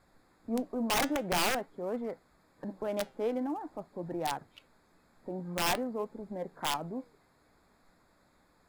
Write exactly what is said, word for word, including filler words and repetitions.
E o, o mais legal é que hoje o N F T ele não é só sobre arte. Tem vários outros mercados